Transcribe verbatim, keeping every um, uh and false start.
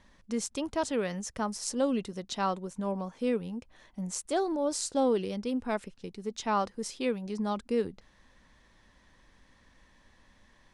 Distinct utterance comes slowly to the child with normal hearing, and still more slowly and imperfectly to the child whose hearing is not good.